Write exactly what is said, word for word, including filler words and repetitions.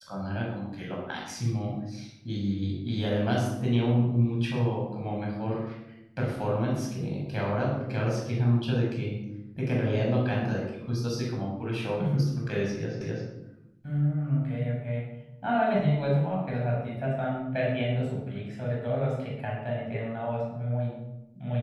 Cuando era como que lo máximo, y y además tenía un un mucho como mejor performance que que ahora, porque ahora se quejan mucho de que de que en realidad no canta, de que justo hace como puro show, justo lo que decías. Mm, okey, okey. No, dale, sí, igual supongo que los artistas van perdiendo su pick, sobre todo los que cantan y tienen una voz muy, muy